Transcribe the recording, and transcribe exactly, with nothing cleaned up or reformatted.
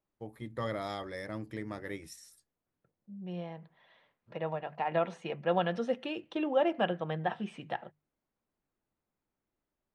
poquito agradable, era un clima gris. Bien, pero bueno, calor siempre. Bueno, entonces, ¿qué, qué lugares me recomendás visitar?